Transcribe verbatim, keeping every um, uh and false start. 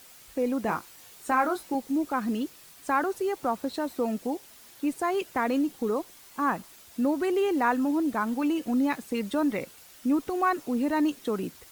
ফেলুদা ᱥᱟᱬᱚᱥ ᱠᱩᱠᱢᱩ ᱠᱟᱹᱦᱱᱤ ᱥᱟᱬᱚᱥᱤᱭᱟᱹ ᱯᱨᱚᱯᱷᱮᱥᱚᱨ ᱥᱚᱝᱠᱩ, ᱠᱤᱥᱟᱹᱤᱡ ᱛᱟᱨᱤᱱᱤ ᱠᱷᱩᱲᱳ ᱟᱨ ᱱᱳᱵᱮᱞᱤᱭᱟᱹ ᱞᱟᱞᱢᱳᱦᱚᱱ ᱜᱟᱝᱜᱩᱞᱤ ᱩᱱᱤᱭᱟᱜ ᱥᱤᱨᱡᱚᱱ ᱨᱮ ᱧᱩᱛᱩᱢᱟᱱ ᱩᱭᱦᱟᱹᱨᱟᱱᱤᱡ ᱪᱚᱨᱤᱛ ᱾